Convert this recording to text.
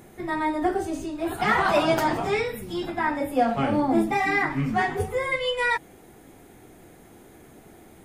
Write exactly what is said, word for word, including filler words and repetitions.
名前のどこ出身ですかっていうのを一人ずつ聞いてたんですよ。はい、そしたら、まあ、普通みんな